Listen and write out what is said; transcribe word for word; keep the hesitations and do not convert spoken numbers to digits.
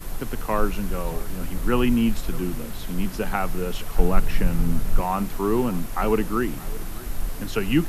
at the cars and go, you know, he really needs to do this. He needs to have this collection gone through, and I would agree. And so you